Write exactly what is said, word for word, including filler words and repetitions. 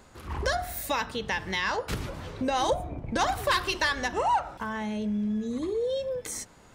Don't fuck it up now. No, don't fuck it up now. I need